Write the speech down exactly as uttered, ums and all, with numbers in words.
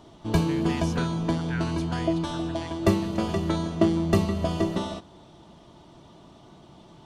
New day set will come down its rays perpendicular into the